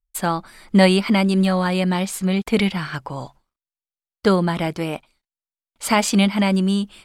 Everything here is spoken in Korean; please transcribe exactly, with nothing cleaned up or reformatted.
서 너희 하나님 여호와의 말씀을 들으라 하고 또 말하되 사시는 하나님이